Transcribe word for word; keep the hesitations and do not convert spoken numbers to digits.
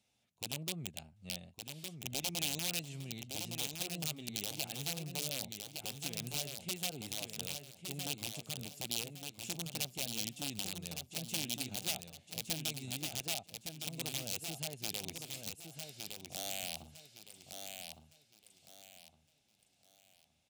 그 정도입니다. 예, 그 정도입니다. 미리미리 응원해 주신 분이 계신데 팔공삼일 여기 안성인데요. 옆집 엠사에서 K사로 이사 왔어요. 동부의 걸쭉한 목소리에 출근길 함께하는 일주일이 넘었네요. 청취율 일 위 가자. 에프엠 댕진 일 위 가자. 참고로 저는 S사에서 일하고 있습니다. S사에서 일하고 있습니다. 아, 아.